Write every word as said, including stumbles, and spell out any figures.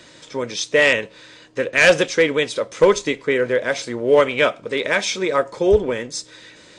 to understand that as the trade winds approach the equator, they're actually warming up. But they actually are cold winds